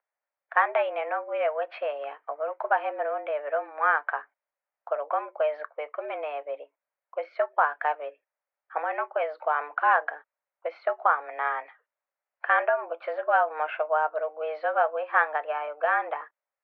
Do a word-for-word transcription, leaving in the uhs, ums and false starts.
kandi aine n'obwire bw'ekyeya oburikubaho emirundi ebiri omu mwaka kuruga omu kwezi kwa ikumi n'ebiri kuhisya okwa kabiri hamwe n'okwezi kwa mukaaga kuhisya okwa munaana. Kandi omu bukizi bwa bumosho bwa burugwa izooba bw'ihanga lya Uganda